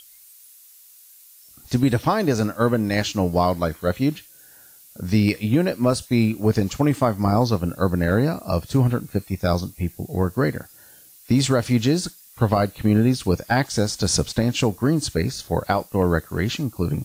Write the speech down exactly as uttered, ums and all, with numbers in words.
To be defined as an urban national wildlife refuge, the unit must be within twenty-five miles of an urban area of two hundred fifty thousand people or greater. These refuges provide communities with access to substantial green space for outdoor recreation, including